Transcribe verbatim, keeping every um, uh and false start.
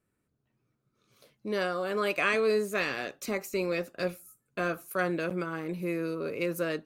No, and, like, I was, uh, texting with a f a friend of mine who is a